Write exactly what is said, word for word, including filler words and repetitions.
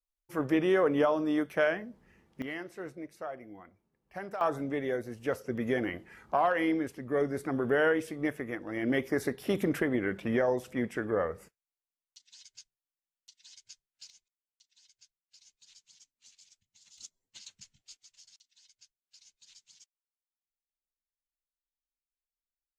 for video and Yell in the U K? The answer is an exciting one. ten thousand videos is just the beginning. Our aim is to grow this number very significantly and make this a key contributor to Yell's future growth.